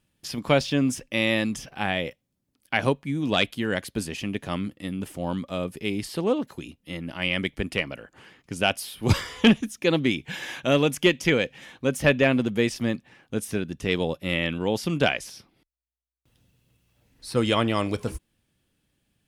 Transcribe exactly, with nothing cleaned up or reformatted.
some questions, and I I hope you like your exposition to come in the form of a soliloquy in iambic pentameter, because that's what it's going to be. Uh, let's get to it. Let's head down to the basement, let's sit at the table, and roll some dice. So, Yon Yon, with the